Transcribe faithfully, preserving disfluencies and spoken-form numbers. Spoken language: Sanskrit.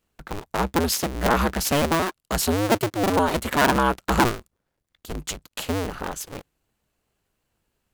आपणस्य ग्राहकसेवा असङ्गतिपूर्णा इति कारणात् अहं किञ्चित् खिन्नः अस्मि।